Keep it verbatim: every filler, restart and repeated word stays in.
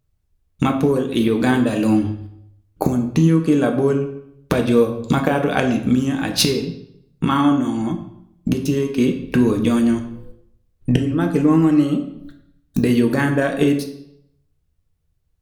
mapol i Uganda long kun tiyo ki labol pa jo makato alip mia acel ma onongo gitye ki tuo jonyo. Dul ma kilwongo ni The Uganda AIDS